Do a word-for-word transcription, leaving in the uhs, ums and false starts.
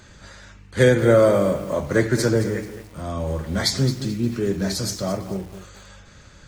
फिर ब्रेक पे चले गए और नेशनल टीवी पे नेशनल स्टार को